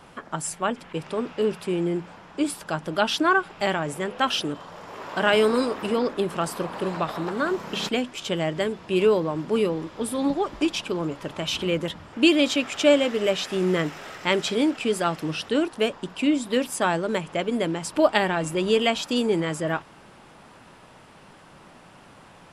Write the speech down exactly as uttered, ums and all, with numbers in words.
Asfalt beton örtüyünün üst qatı qaşınaraq ərazidən daşınıb. Rayonun yol infrastrukturu baxımından işlək küçələrdən biri olan bu yolun uzunluğu üç kilometr təşkil edir. Bir neçə küçə ilə birləşdiyindən, həmçinin iki yüz altmış dörd və iki yüz dörd sayılı məktəbin də məhz bu ərazidə yerləşdiyini nəzərə